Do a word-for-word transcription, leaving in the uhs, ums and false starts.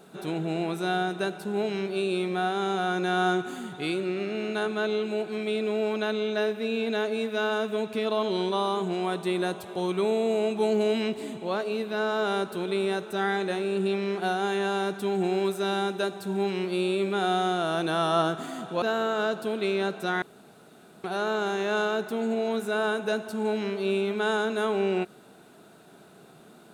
زادتهم إيمانا إنما المؤمنون الذين إذا ذكر الله وجلت قلوبهم وإذا تليت عليهم آياته زادتهم إيمانا وإذا تليت عليهم آياته زادتهم إيمانا